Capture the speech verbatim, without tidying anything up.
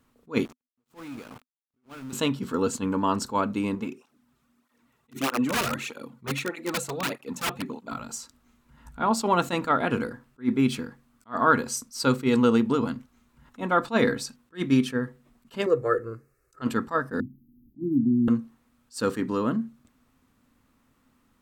Wait, before you go, we wanted to thank you for listening to Mon Squad D and D. If you enjoy our show, make sure to give us a like and tell people about us. I also want to thank our editor, Bree Beecher, our artists, Sophie and Lily Bluen, and our players, Bree Beecher, Caleb Barton, Hunter Parker, Sophie Bluen,